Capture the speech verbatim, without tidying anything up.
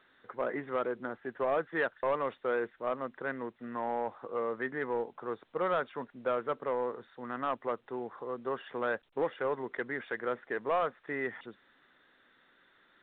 Takva izvanredna situacija. Ono što je stvarno trenutno vidljivo kroz proračun, da zapravo su na naplatu došle loše odluke bivše gradske vlasti.